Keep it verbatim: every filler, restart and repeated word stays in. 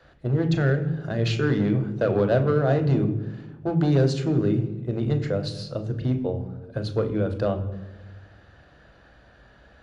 In return, I assure you that whatever I do will be as truly in the interests of the people as what you have done.